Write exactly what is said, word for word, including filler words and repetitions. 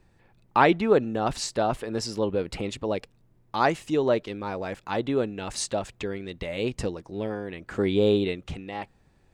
I do enough stuff, and this is a little bit of a tangent, but like I feel like in my life I do enough stuff during the day to like learn and create and connect